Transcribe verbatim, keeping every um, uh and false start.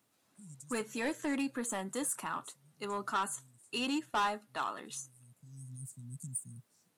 With your thirty percent discount, it will cost eighty-five dollars.